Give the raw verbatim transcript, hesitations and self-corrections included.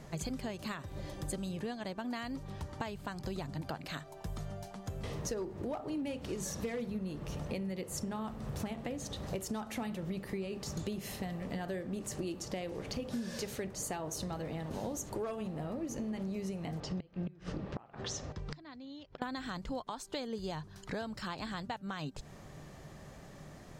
เช่นเคยค่ะจะมีเรื่องอะไรบ้างนั้นไปฟังตัวอย่างกันก่อนค่ะ So what we make is very unique in that it's not plant-based. It's not trying to recreate beef and, and other meats we eat today. We're taking different cells from other animals, growing those, and then using them to make new food products. ขณะนี้ร้านอาหารทั่วออสเตรเลียเริ่มขายอาหารแบบใหม่